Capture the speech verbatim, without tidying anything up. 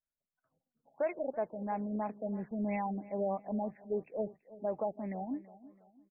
Zer gertatzen da min hartzen duzunean edo emoziorik ez daukazunean?